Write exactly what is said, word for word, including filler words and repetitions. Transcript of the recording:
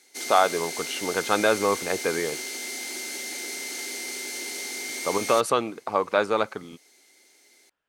عادي ما كنتش ما كانش عندي ازمه قوي في الحته دي يعني. طب انت اصلا كنت عايز اسالك ال...